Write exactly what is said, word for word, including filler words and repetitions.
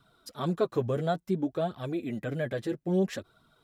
आमकां खबर नात तीं बुकां आमी इंटरनॅटाचेर पळोवंक शकतात.